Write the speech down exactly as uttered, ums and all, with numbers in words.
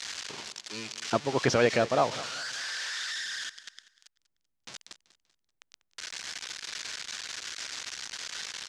Tampoco es que se vaya a quedar parado.